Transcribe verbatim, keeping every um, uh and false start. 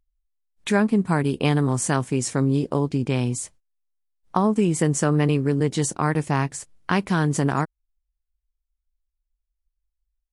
Drunken party animal selfies from ye olde days. All these and so many religious artifacts, icons and art